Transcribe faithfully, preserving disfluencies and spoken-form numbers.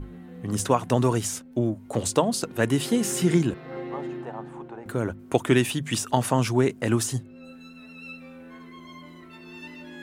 Une histoire d'Andoris, où Constance va défier Cyril du terrain de foot de l'école pour que les filles puissent enfin jouer elles aussi.